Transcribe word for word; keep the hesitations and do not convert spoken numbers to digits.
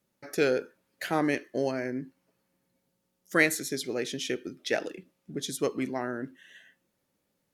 to comment on Francis's relationship with Jelly, which is what we learn